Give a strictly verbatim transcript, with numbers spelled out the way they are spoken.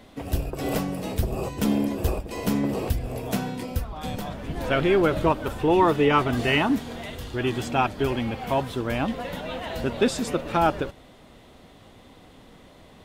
So here we've got the floor of the oven down, ready to start building the cobs around. But this is the part that